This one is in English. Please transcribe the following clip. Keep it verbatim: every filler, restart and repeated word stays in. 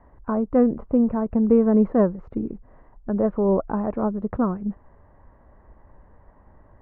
I don't think I can be of any service to you, and therefore I had rather decline."